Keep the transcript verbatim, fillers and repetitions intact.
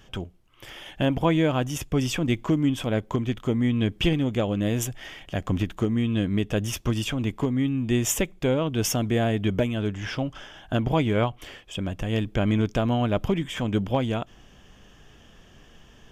Un broyeur à disposition des communes sur la communauté de communes pyrénéo-garonnaise. La communauté de communes met à disposition des communes des secteurs de Saint-Béat et de Bagnères-de-Luchon un broyeur. Ce matériel permet notamment la production de broyats